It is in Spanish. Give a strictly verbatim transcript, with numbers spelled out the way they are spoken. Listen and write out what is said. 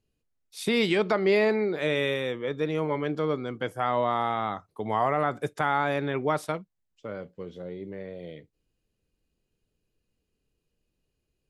Sí, yo también eh, he tenido momentos donde he empezado a, como ahora la- está en el WhatsApp, o sea, pues ahí me,